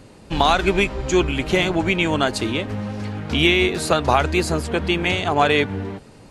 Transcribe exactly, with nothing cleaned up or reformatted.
मार्ग भी जो लिखे हैं वो भी नहीं होना चाहिए। ये भारतीय संस्कृति में हमारे